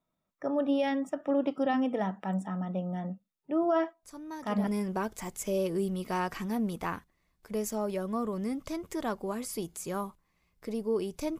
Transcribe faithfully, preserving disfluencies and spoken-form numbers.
Kemudian sepuluh dikurangi delapan sama dengan dua. 천막이라는 막 자체의 의미가 강합니다. 그래서 영어로는 텐트라고 할 수 있지요. 그리고 이 텐트